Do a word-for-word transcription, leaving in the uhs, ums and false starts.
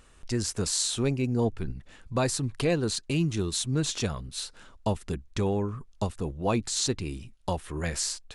'Tis the swinging open by some careless angel's mischance of the door of the white city of rest.